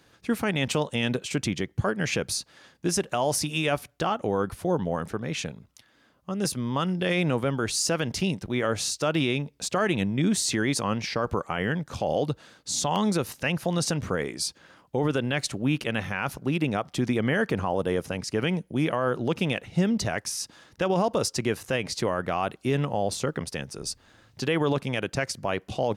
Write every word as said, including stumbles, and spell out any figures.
through financial and strategic partnerships. Visit L C E F dot org for more information. On this Monday, November seventeenth, we are studying, starting a new series on Sharper Iron called Songs of Thankfulness and Praise. Over the next week and a half leading up to the American holiday of Thanksgiving, we are looking at hymn texts that will help us to give thanks to our God in all circumstances. Today, we're looking at a text by Paul